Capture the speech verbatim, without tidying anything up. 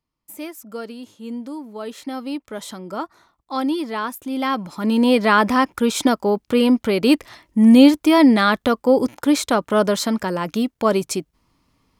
विशेष गरी हिन्दु वैष्णवी प्रसङ्ग अनि रासलिला भनिने राधा कृष्णको प्रेम प्रेरित नृत्य नाटकको उत्कृष्ट प्रदर्शनका लागि परिचित।